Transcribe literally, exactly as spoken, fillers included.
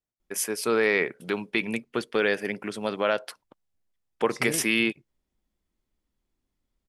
es eso de, de un picnic, pues podría ser incluso más barato. Porque Sí, sí,